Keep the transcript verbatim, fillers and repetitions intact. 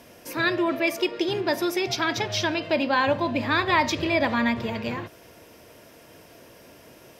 Rajasthan roadways की तीन बसों से छियासठ श्रमिक परिवारों को बिहार राज्य के लिए रवाना किया गया।